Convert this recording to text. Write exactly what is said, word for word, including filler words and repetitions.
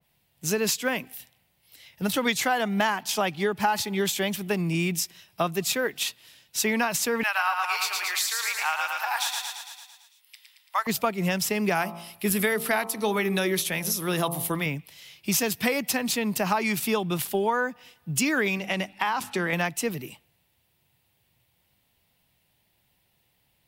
Is it a strength? And that's where we try to match like your passion, your strengths with the needs of the church. So you're not serving out of obligation, but you're serving out of passion. Marcus Buckingham, same guy, gives a very practical way to know your strengths. This is really helpful for me. He says, pay attention to how you feel before, during, and after an activity.